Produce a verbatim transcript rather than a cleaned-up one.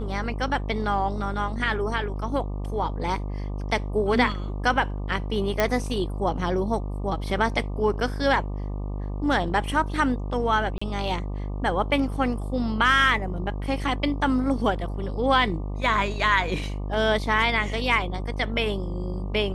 อย่างเงี้ยมันก็แบบเป็นน้องเนาะน้องฮารุฮารุก็หกขวบแล้วแต่กูดอ่ะอือหือก็แบบอ่ะปีนี้ก็จะสี่ขวบฮารุหกขวบใช่ป่ะแต่กูดก็คือแบบเหมือนแบบชอบทำตัวแบบยังไงอ่ะแบบว่าเป็นคนคุมบ้านอ่ะเหมือนแบบคล้ายๆเป็นตำรวจอ่ะคุณอ้วนใหญ่ใหญ่เออใช่นางก็ใหญ่นางก็จะเบ่งเบ่ง